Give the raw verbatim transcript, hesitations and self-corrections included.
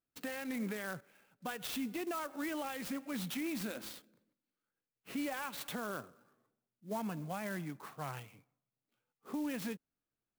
standing there, but she did not realize it was Jesus. He asked her, "Woman, why are you crying? Who is it